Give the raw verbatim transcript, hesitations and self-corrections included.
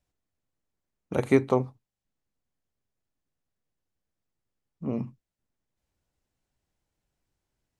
اكيد طبعا. مم.